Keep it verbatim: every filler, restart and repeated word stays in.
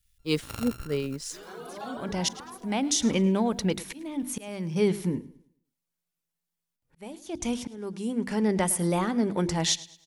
If you please. Unterstützt Menschen in Not mit finanziellen Hilfen. Welche Technologien können das Lernen unterstützen?